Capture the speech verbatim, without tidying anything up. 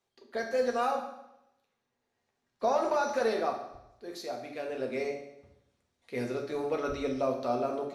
तो कहते हैं जनाब कौन बात करेगा? तो एक सहाबी कहने लगे कि हजरत उमर रदी अल्लाह ताला अन्हु